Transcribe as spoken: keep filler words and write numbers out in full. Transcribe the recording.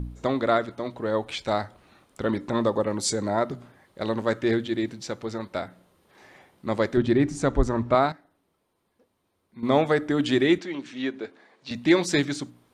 tão grave, tão cruel que está tramitando agora no Senado, ela não vai ter o direito de se aposentar. Não vai ter o direito de se aposentar, não vai ter o direito em vida de ter um serviço